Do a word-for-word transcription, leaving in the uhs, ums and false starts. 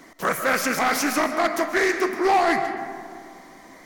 Professor Ash is about to be deployed!